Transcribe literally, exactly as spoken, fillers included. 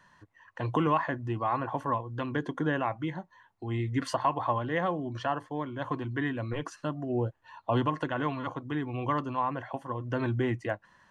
كان كل واحد يبقى عامل حفرة قدام بيته كده يلعب بيها، ويجيب صحابه حواليها، ومش عارف هو اللي ياخد البلي لما يكسب و... او يبلطج عليهم وياخد بلي بمجرد ان هو عامل حفرة قدام البيت يعني.